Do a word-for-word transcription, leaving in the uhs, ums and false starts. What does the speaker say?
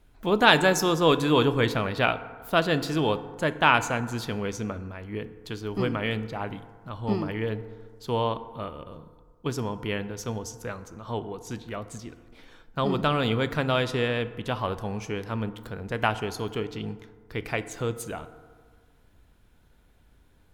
不过大姐在说的时候，其实我就回想了一下，发现其实我在大三之前，我也是蛮埋怨，就是我会埋怨家里，嗯、然后埋怨说，呃，为什么别人的生活是这样子，然后我自己要自己来。然后我当然也会看到一些比较好的同学，他们可能在大学的时候就已经可以开车子啊。